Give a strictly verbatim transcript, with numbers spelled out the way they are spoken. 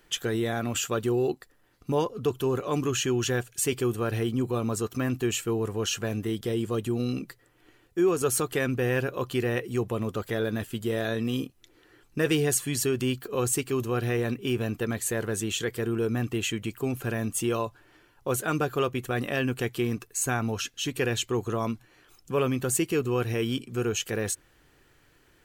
Cskai János vagyok. Ma dr. Ambrus József székelyudvarhelyi nyugalmazott mentősfőorvos vendégei vagyunk. Ő az a szakember, akire jobban oda kellene figyelni. Nevéhez fűződik a Székelyudvarhelyen évente megszervezésre kerülő mentésügyi konferencia, az Ambák Alapítvány elnökeként számos sikeres program, valamint a Székelyudvarhelyi Vöröskereszt